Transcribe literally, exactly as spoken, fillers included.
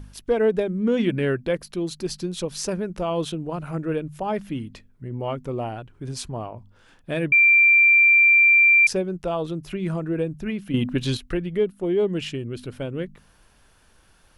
It's better than millionaire Dextel's distance of seven thousand one hundred five feet, remarked the lad with a smile. And it seven thousand three hundred three feet, which is pretty good for your machine, Mister Fenwick.